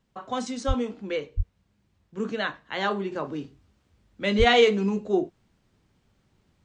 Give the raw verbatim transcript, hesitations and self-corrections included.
constitution min kumbe Burkina aya wuli ka boy mais ne yaye nunu ko